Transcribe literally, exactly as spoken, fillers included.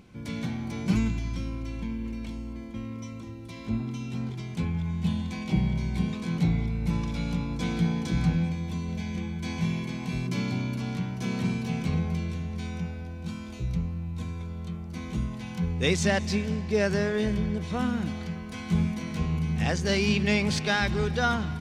They sat together in the park as the evening sky grew dark.